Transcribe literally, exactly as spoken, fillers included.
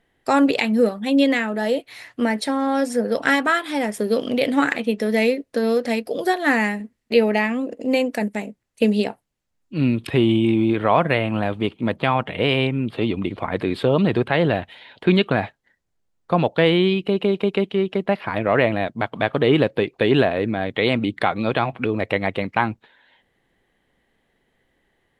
con bị ảnh hưởng hay như nào đấy mà cho sử dụng iPad hay là sử dụng điện thoại thì tớ thấy tớ thấy cũng rất là điều đáng nên cần phải tìm hiểu. Ừ, thì rõ ràng là việc mà cho trẻ em sử dụng điện thoại từ sớm thì tôi thấy là thứ nhất là có một cái cái cái cái cái cái cái tác hại rõ ràng là bà bà có để ý là tỷ tỷ lệ mà trẻ em bị cận ở trong học đường là càng ngày càng tăng.